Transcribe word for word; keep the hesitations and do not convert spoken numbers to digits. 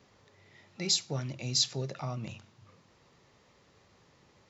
This one is for the army.